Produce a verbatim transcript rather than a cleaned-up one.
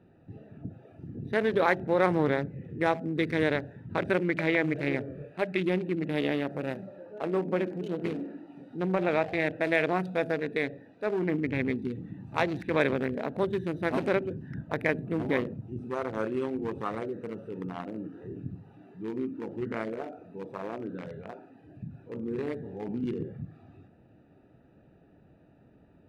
Sir जो आज programme हो रहा है, जो आप देखा जा रहा है, हर तरफ मिठाइयाँ मिठाइयाँ, हर डिजाइन की मिठाइयाँ यहाँ पर है और लोग बड़े खुश होके नंबर लगाते हैं, पहले एडवांस पैसा देते हैं, तब उन्हें मिठाई मिलती है। आज इसके बारे में बताएंगे आप कौन सी संस्था की तरफ क्या क्यों क्या है? इस बार हरिओम गौशाला की तरफ से बना रहे हैं मिठाई, जो भी प्रॉफिट आएगा गौशाला में जाएगा। और मेरा एक हॉबी है